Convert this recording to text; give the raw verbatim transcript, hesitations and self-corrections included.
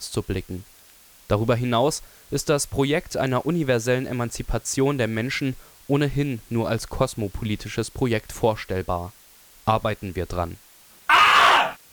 zu blicken. Darüber hinaus ist das Projekt einer universellen Emanzipation der Menschen ohnehin nur als kosmopolitisches Projekt vorstellbar. Arbeiten wir dran.